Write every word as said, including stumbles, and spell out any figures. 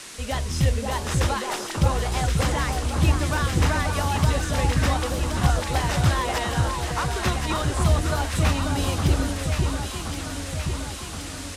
You got the sugar, got the spice, roll the L tight, keep the rhymes right, y'all just ready for the week of last night. And uh, I'm the rookie on the Source team, me and Kim.